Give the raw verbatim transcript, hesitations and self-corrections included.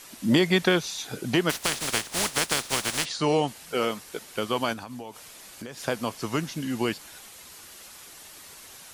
Mir geht es dementsprechend recht gut. Wetter ist heute nicht so. Äh, der Sommer in Hamburg lässt halt noch zu wünschen übrig.